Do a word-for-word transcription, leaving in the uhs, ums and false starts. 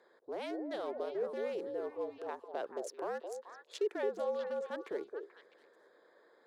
Land no, mother, there ain't no home path but Miss Parks. She drives all over the country.